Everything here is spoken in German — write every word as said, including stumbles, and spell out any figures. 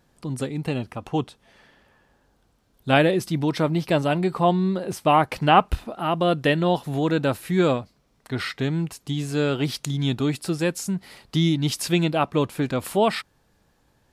unser Internet kaputt. Leider ist die Botschaft nicht ganz angekommen. Es war knapp, aber dennoch wurde dafür gestimmt, diese Richtlinie durchzusetzen, die nicht zwingend Uploadfilter vorschreibt,